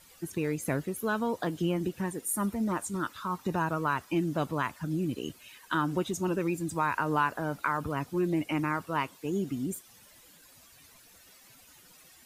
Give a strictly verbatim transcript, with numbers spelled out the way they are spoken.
It's very surface level, again, because it's something that's not talked about a lot in the Black community, um, which is one of the reasons why a lot of our Black women and our Black babies